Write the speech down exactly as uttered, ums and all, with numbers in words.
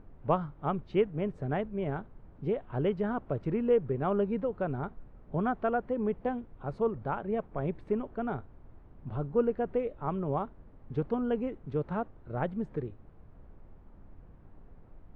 ᱵᱟᱦ, ᱟᱢ ᱪᱮᱫ ᱢᱮᱱ ᱥᱟᱱᱟᱭᱮᱫ ᱢᱮᱭᱟ ᱡᱮ ᱟᱞᱮ ᱡᱟᱦᱟᱸ ᱯᱟᱹᱪᱨᱤ ᱞᱮ ᱵᱮᱱᱟᱣ ᱞᱟᱹᱜᱤᱫᱚᱜ ᱠᱟᱱᱟ ᱚᱱᱟ ᱛᱟᱞᱟᱛᱮ ᱢᱤᱫᱴᱟᱝ ᱟᱥᱚᱞ ᱫᱟᱜ ᱨᱮᱭᱟᱜ ᱯᱟᱭᱤᱯ ᱥᱮᱱᱚᱜ ᱠᱟᱱᱟ? ᱵᱷᱟᱜᱽᱜᱚ ᱞᱮᱠᱟᱛᱮ ᱟᱢ ᱱᱚᱣᱟ ᱡᱚᱛᱚᱱ ᱞᱟᱹᱜᱤᱫ ᱡᱚᱛᱷᱟᱛ ᱨᱟᱡᱽᱢᱤᱥᱛᱨᱤ ᱾